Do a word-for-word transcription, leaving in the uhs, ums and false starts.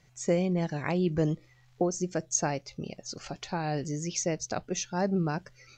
Zähne reiben. Oh, sie verzeiht mir, so fatal sie sich selbst auch beschreiben mag.